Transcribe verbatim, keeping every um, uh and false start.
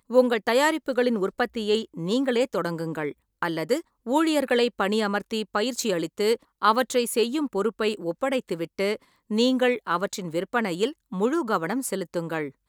உங்கள் தயாரிப்புகளின் உற்பத்தியை நீங்களே தொடங்குங்கள் அல்லது ஊழியர்களை பணியமர்த்தி பயிற்சியளித்து அவற்றைச் செய்யும் பொறுப்பை ஒப்படைத்துவிட்டு நீங்கள் அவற்றின் விற்பனையில் முழு கவனம் செலுத்துங்கள்.